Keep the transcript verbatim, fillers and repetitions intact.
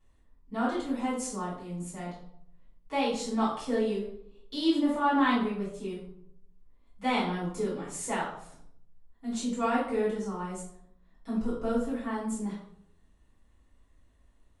nodded her head slightly and said, "They shall not kill you, even if I am angry with you. Then I will do it myself." And she dried Gerda's eyes and put both her hands in the